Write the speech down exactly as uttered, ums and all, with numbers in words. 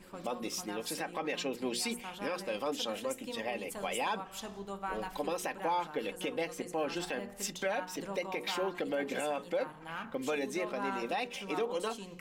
bande dessinée. Donc ça, c'est la première chose. Mais aussi, vraiment, c'est un vent de changement culturel incroyable. On commence à croire que le Québec, c'est pas juste un petit peuple, c'est peut-être quelque chose comme un grand peuple, comme va le dire René Lévesque. Et donc, on a